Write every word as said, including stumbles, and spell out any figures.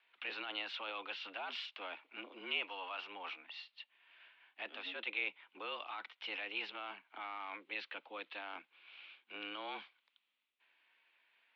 признания своего государства ну, не было возможности. Это все-таки был акт терроризма э, без какой-то, ну,